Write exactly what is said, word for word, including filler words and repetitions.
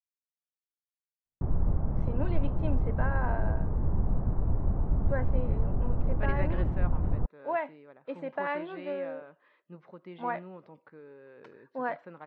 C'est nous les victimes, c'est pas... Tu vois, c'est... C'est pas, pas les agresseurs, en fait. Ouais, voilà, et c'est pas à nous de... Euh, nous protéger, ouais. nous, en tant que, que ouais. personnes